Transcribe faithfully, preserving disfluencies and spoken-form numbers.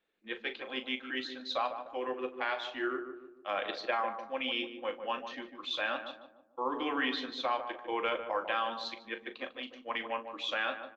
significantly decreased in South Dakota over the past year. Uh, it's down twenty-eight point one two percent. Burglaries in South Dakota are down significantly, twenty-one percent.